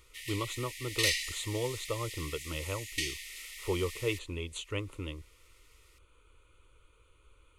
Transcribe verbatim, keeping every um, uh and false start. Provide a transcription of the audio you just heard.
We must not neglect the smallest item that may help you, for your case needs strengthening.